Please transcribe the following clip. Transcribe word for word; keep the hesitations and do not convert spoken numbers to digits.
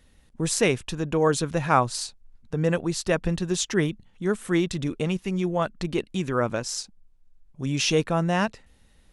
We're safe to the doors of the house. The minute we step into the street, you're free to do anything you want to get either of us. Will you shake on that?